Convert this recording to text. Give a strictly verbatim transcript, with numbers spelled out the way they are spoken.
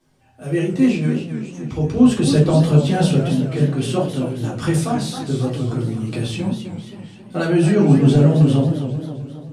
La vérité, je vous propose que cet entretien soit en quelque sorte la préface de votre communication, dans la mesure où nous allons nous en